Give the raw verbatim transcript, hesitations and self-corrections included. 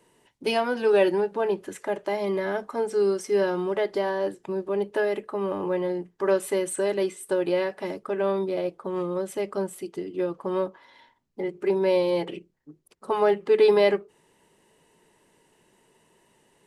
Digamos, lugares muy bonitos. Cartagena con su ciudad amurallada, es muy bonito ver como, bueno, el proceso de la historia de acá de Colombia, de cómo se constituyó como el primer, como el primer